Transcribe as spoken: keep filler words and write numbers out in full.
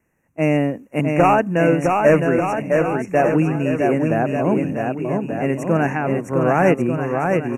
And and, and God knows God every knows every that we need in that moment, that moment, and it's going to have a variety variety